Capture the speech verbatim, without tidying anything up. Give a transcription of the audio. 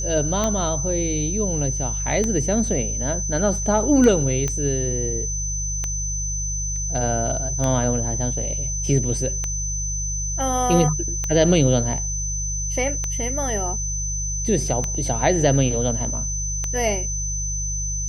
呃，妈妈会用了小孩子的香水呢？难道是她误认为是，呃，她妈妈用了她的香水？其实不是，因为呃，她在梦游状态，谁谁梦游？就是小小孩子在梦游状态嘛。对，